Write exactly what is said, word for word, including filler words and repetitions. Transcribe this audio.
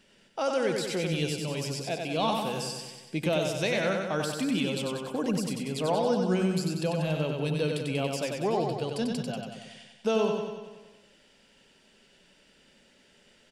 Other extraneous noises at the office, because there, our studios or recording studios are all in rooms that don't have a window to the outside world built into them. Though